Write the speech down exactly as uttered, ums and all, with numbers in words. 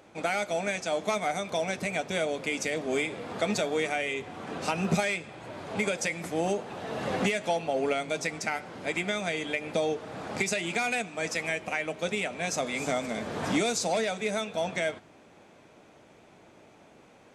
同大家講咧，就關懷香港咧，聽日都有個記者會，咁就會係狠批呢個政府呢一個無良嘅政策係點樣係令到其實而家咧唔係淨係大陸嗰啲人咧受影響嘅，如果所有啲香港嘅